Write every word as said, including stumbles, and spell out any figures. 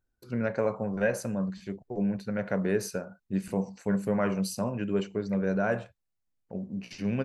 daquela conversa, mano, que ficou muito na minha cabeça, e foi, foi, foi uma junção de duas coisas, na verdade, de uma